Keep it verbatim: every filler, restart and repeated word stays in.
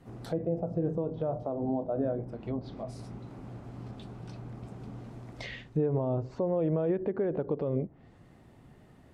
回転させる装置はサーボモーターで上げ下げをします。でまあその今言ってくれたこと